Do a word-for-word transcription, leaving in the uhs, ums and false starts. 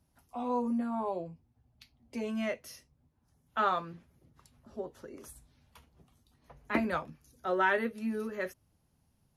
Oh no, dang it. Um, hold please. I know a lot of you have